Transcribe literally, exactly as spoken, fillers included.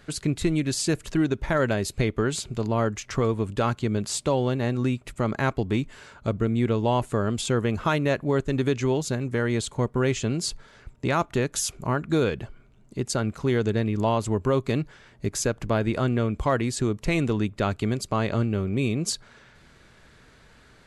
Continue to sift through the Paradise Papers, the large trove of documents stolen and leaked from Appleby, a Bermuda law firm serving high-net-worth individuals and various corporations. The optics aren't good. It's unclear that any laws were broken, except by the unknown parties who obtained the leaked documents by unknown means.